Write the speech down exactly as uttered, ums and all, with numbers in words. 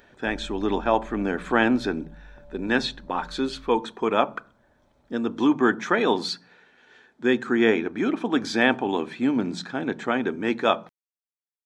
thanks to a little help from their friends and the nest boxes folks put up, and the bluebird trails they create. A beautiful example of humans kind of trying to make up